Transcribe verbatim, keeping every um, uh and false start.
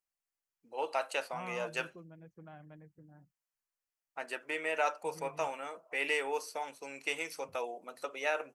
बहुत अच्छा सॉन्ग है हाँ यार। हाँ जब बिल्कुल, मैंने सुना है, मैंने सुना है। हाँ, जब भी मैं रात को जी सोता जी। हूँ ना, पहले वो सॉन्ग सुन के ही सोता हूँ। मतलब यार,